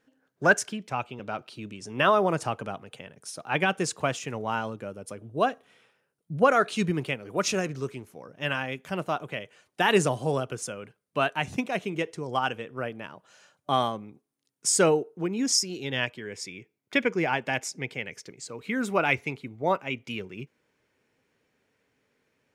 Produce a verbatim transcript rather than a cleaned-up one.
let's keep talking about Q Bs. And now I want to talk about mechanics. So I got this question a while ago that's like, what, what are Q B mechanics? What should I be looking for? And I kind of thought, okay, that is a whole episode, but I think I can get to a lot of it right now. Um, so when you see inaccuracy, typically I, that's mechanics to me. So here's what I think you want ideally.